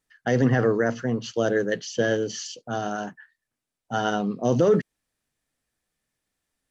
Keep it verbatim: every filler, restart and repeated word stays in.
I even have a reference letter that says, uh, um, although